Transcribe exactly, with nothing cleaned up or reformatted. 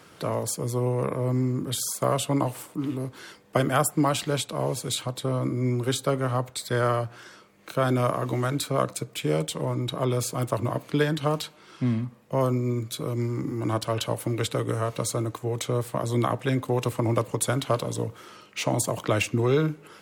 aus. Also ähm, ich sah schon auch beim ersten Mal schlecht aus. Ich hatte einen Richter gehabt, der keine Argumente akzeptiert und alles einfach nur abgelehnt hat. Mhm. Und ähm, man hat halt auch vom Richter gehört, dass er eine Quote, also eine Ablehnquote von hundert Prozent hat, also Chance auch gleich null.